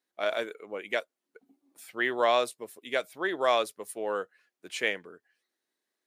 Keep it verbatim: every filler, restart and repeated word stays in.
I, I what you got three Raws before you got three Raws before the Chamber.